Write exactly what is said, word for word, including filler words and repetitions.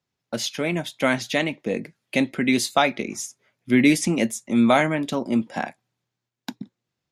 A strain of transgenic pig can produce phytase, reducing its environmental impact.